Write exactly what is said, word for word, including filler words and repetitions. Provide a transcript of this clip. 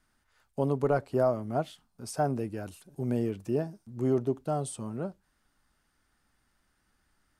Onu bırak ya Ömer, sen de gel Umeyr diye buyurduktan sonra